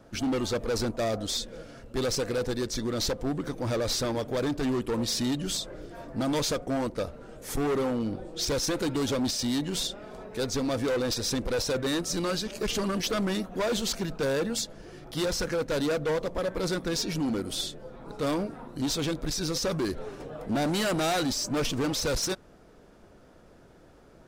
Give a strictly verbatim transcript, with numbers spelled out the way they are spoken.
Os números apresentados pela Secretaria de Segurança Pública com relação a quarenta e oito homicídios. Na nossa conta foram sessenta e dois homicídios, quer dizer, uma violência sem precedentes, e nós questionamos também quais os critérios que a Secretaria adota para apresentar esses números. Então, isso a gente precisa saber. Na minha análise, nós tivemos sessenta